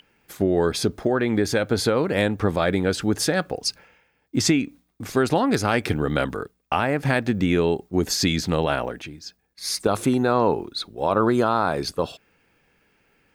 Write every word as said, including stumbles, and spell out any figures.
for supporting this episode and providing us with samples. You see, for as long as I can remember, I have had to deal with seasonal allergies. Stuffy nose, watery eyes, the